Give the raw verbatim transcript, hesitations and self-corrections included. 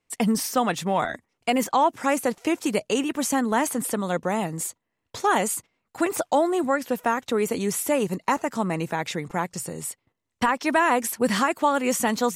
and so much more. And is all priced at fifty to eighty percent less than similar brands. Plus, Quince only works with factories that use safe and ethical manufacturing practices. Pack your bags with high-quality essentials